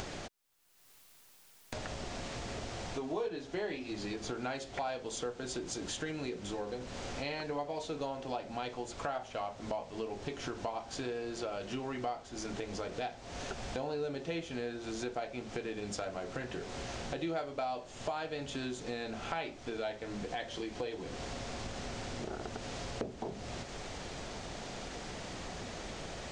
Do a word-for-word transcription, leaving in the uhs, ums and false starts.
The wood is very easy. It's a nice pliable surface. It's extremely absorbent. And I've also gone to like Michael's Craft Shop and bought the little picture boxes, uh, jewelry boxes, and things like that. The only limitation is, is if I can fit it inside my printer. I do have about five inches in height that I can actually play with.